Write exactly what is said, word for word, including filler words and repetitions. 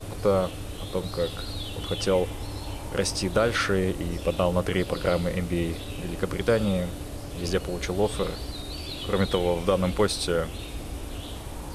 о том, как он хотел расти дальше и подал на три программы эм би эй в Великобритании, везде получил оффер. Кроме того, в данном посте